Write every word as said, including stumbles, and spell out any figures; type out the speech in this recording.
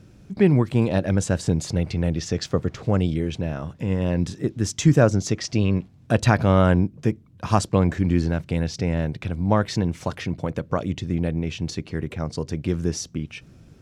I've been working at M S F since nineteen ninety-six for over twenty years now. And it, this two thousand sixteen attack on the hospital in Kunduz in Afghanistan kind of marks an inflection point that brought you to the United Nations Security Council to give this speech.